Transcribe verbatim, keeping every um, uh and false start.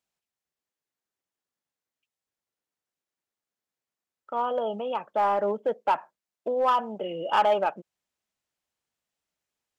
ก็เลยไม่อยากจะรู้สึกแบบอ้วนหรืออะไรแบบ